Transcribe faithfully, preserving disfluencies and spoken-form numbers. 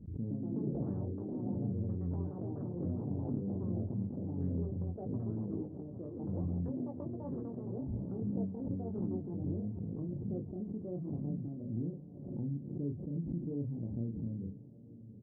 I'm sure some people have a hard time with